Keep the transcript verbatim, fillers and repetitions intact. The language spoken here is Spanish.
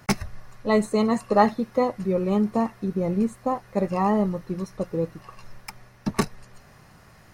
La escena es trágica, violenta, idealista, cargada de motivos patrióticos.